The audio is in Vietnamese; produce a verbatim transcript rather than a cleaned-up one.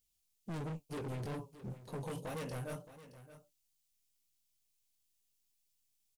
Nhiều công việc mình thôi, không không quá nhàm chán đâu.